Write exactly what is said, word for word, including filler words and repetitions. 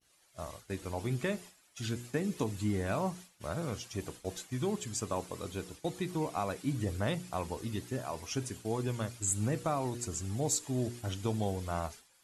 tejto novinke. Čiže tento diel, či je to podtitul, či by sa dalo povedať, že je to podtitul, ale ideme, alebo idete, alebo všetci pôjdeme z Nepálu cez Moskvu až domov na